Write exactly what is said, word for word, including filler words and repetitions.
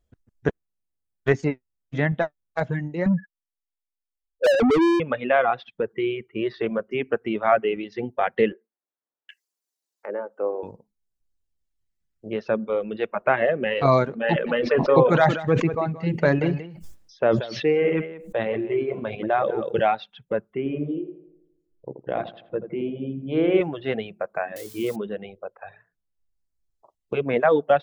President of India. पहली महिला राष्ट्रपति थी श्रीमती प्रतिभा देवी सिंह पाटिल, है ना। तो ये सब मुझे पता है। मैं और मैं मैं से तो उपराष्ट्रपति कौन थी पहली? सबसे पहली महिला उपराष्ट्रपति उपराष्ट्रपति ये मुझे नहीं पता है, ये मुझे नहीं पता है। कोई महिला उपराष्ट्रपति